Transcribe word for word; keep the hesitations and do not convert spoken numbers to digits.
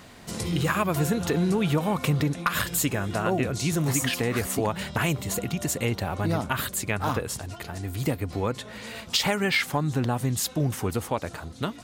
Ja, aber wir sind in New York in den achtzigern da. Oh, und diese Musik, stell dir vor, nein, das Lied ist älter, aber in ja. den achtzigern ah. hatte es eine kleine Wiedergeburt. Cherish von The Lovin' Spoonful, sofort erkannt, ne?